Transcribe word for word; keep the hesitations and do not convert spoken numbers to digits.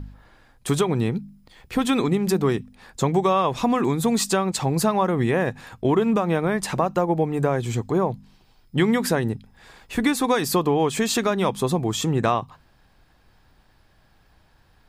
조정우님, 표준 운임제 도입, 정부가 화물 운송시장 정상화를 위해 옳은 방향을 잡았다고 봅니다 해주셨고요. 육육사이님, 휴게소가 있어도 쉴 시간이 없어서 못 쉽니다.